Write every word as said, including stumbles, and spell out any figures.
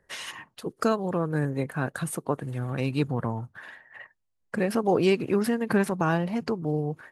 조카 보러는 이제 가, 갔었거든요. 애기 보러. 그래서 뭐, 얘, 요새는 그래서 말해도 뭐,